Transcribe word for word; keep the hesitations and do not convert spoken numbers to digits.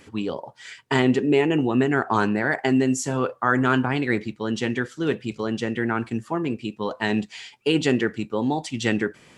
wheel, and man and woman are on there. And then so are non-binary people and gender fluid people and gender non-conforming people and agender people, multi-gender